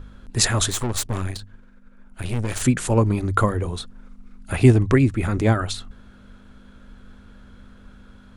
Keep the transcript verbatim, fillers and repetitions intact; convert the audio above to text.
This house is full of spies. I hear their feet follow me in the corridors. I hear them breathe behind the arras.